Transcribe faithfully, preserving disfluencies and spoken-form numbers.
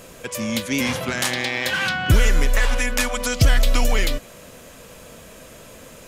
T V's playing. Women, everything to do with the attract the women.